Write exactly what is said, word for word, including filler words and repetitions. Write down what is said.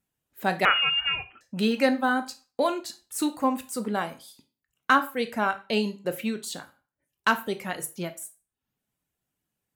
Vergangenheit, Gegenwart und Zukunft zugleich. Africa ain't the future. Afrika ist jetzt.